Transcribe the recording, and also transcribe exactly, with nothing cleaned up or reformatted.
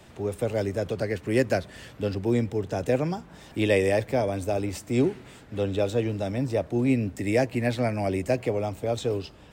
poder fer realitat tots aquests projectes, doncs ho puguin portar a terme, i la idea és que abans de l'estiu doncs ja els ajuntaments ja puguin triar quina és l'anualitat que volen fer als seus